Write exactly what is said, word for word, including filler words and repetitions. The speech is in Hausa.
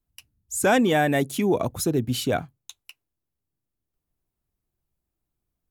Saniya na kiwo a kusa da bishiya.